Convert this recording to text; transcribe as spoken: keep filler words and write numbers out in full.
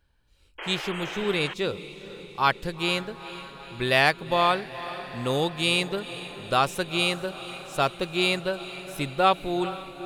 किश मश्हूरें च अट्ठ गेंद, ब्लैकबॉल, नौ गेंद, दस गेंद, सत्त गेंद, सिद्धा पूल